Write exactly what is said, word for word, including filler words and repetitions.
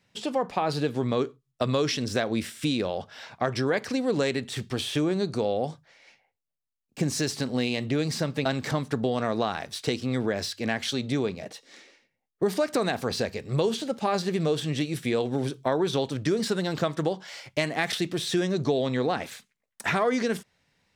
Most of our positive remote emotions that we feel are directly related to pursuing a goal consistently and doing something uncomfortable in our lives, taking a risk and actually doing it. Reflect on that for a second. Most of the positive emotions that you feel are a result of doing something uncomfortable and actually pursuing a goal in your life. How are you going to